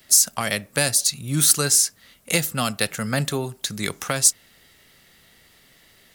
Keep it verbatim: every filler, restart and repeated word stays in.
are at best useless, if not detrimental, to the oppressed.